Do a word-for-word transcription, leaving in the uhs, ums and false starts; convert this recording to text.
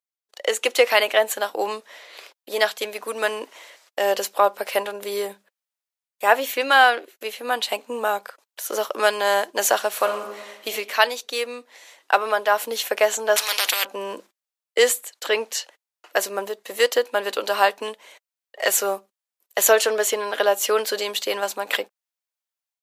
es gibt ja keine Grenze nach oben, je nachdem, wie gut man äh, das Brautpaar kennt und wie, ja, wie viel man, wie viel man schenken mag. Das ist auch immer eine, eine Sache von, wie viel kann ich geben, aber man darf nicht vergessen, dass man da dort isst, trinkt, also man wird bewirtet, man wird unterhalten, also es soll schon ein bisschen in Relation zu dem stehen, was man kriegt.